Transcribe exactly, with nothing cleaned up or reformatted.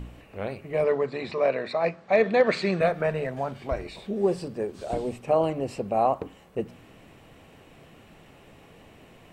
right. together with these letters. I, I have never seen that many in one place. Who was it that I was telling this about? That